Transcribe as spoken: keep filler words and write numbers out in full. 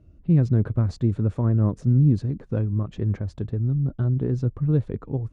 He has no capacity for the fine arts and music, though much interested in them, and is a prolific author.